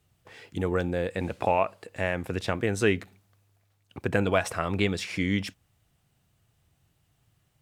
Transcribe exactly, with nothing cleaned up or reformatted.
you know, we're in the in the pot um, for the Champions League. But then the West Ham game is huge